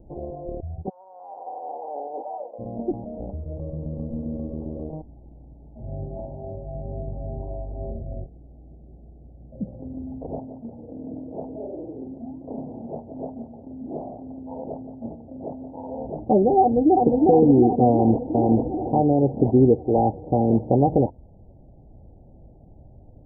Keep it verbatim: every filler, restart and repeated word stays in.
Um, um, I managed to do this last time, so I'm not going to